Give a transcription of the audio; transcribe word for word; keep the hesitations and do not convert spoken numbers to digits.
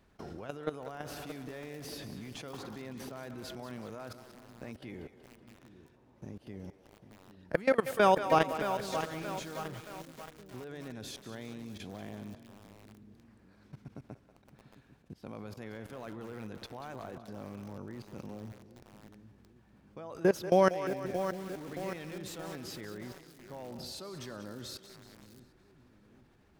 The weather of the last few days, you chose to be inside this morning with us. Thank you. Thank you. Have you ever felt like a stranger living in a strange land? Some of us think I feel like we're living in the Twilight Zone more recently. Well, this morning, we're beginning a new sermon series called Sojourners.